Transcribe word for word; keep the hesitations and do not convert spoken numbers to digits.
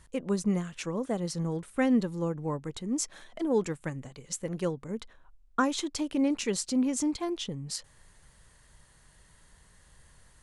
It was natural that as an old friend of Lord Warburton's, an older friend, that is, than Gilbert, I should take an interest in his intentions.